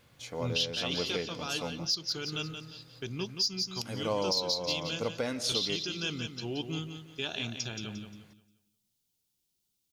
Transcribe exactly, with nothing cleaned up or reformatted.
Ci vuole sangue freddo, insomma. Zu können, benutzen Computersysteme però, però penso verschiedene che... Methoden der Einteilung.